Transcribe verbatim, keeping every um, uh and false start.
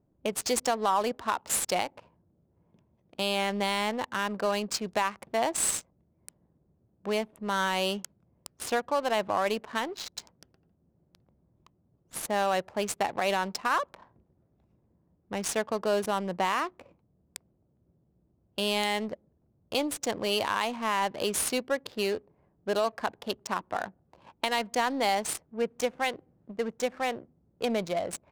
It's just a lollipop stick. And then I'm going to back this with my circle that I've already punched. So I place that right on top. My circle goes on the back. And instantly I have a super cute little cupcake topper. And I've done this with different, with different images.